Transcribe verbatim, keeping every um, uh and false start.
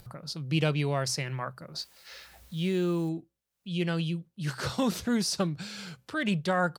of B W R San Marcos. You, you know, you, you go through some pretty dark